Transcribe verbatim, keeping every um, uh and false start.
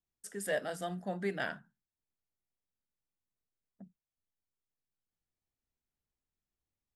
Se quiser, nós vamos combinar.